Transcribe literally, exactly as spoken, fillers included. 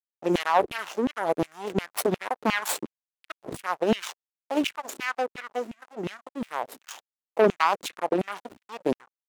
O mineral me ajuda o organismo a absorver o cálcio. Por sua vez, é responsável pelo desenvolvimento dos ossos, combate problemas do fígado,